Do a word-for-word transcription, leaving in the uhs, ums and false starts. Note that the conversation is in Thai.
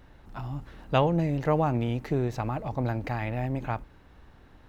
อ๋อแล้วในระหว่างนี้คือสามารถออกกำลังกายได้ไหมครับ